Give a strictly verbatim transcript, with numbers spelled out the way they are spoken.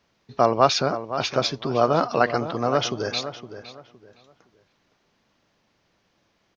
Balbassa està situada a la cantonada sud-est.